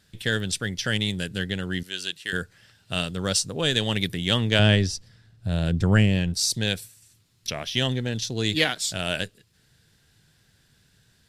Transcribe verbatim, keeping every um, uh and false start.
care of in spring training that they're going to revisit here uh, the rest of the way. They want to get the young guys, uh, Duran, Smith, Josh Young eventually. Yes. Uh,